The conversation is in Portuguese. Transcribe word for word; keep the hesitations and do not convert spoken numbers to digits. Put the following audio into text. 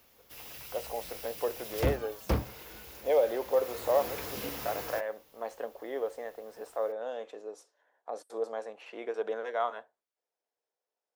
com as construções portuguesas. Meu, ali o pôr do sol é muito bonito, cara. É mais tranquilo, assim, né? Tem os restaurantes, as, as ruas mais antigas, é bem legal, né?